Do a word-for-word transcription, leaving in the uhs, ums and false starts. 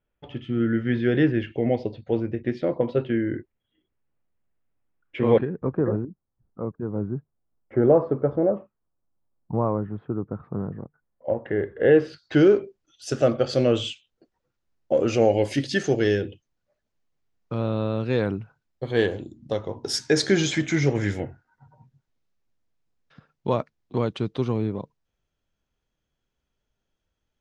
tu te le visualises et je commence à te poser des questions, comme ça tu, tu vois. Ok, ok, vas-y. Ok, vas-y. Tu es là, ce personnage? Ouais, ouais, je suis le personnage. Ouais. Ok. Est-ce que c'est un personnage euh, genre fictif ou réel? Euh, réel. Réel, d'accord. Est-ce est-ce que je suis toujours vivant? Ouais, ouais, tu es toujours vivant.